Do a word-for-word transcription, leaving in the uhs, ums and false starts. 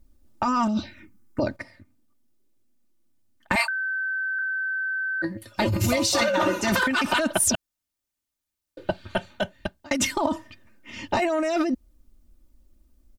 Uh, look. I, I wish I had a different answer. I don't, I don't have a